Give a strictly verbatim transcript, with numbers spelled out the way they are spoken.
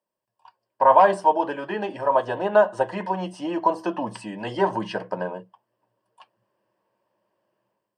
Права і свободи людини і громадянина, закріплені цією Конституцією, не є вичерпаними.